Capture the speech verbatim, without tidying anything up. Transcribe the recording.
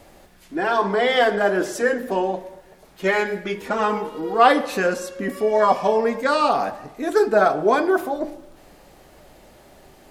Now man that is sinful can become righteous before a holy God. Isn't that wonderful?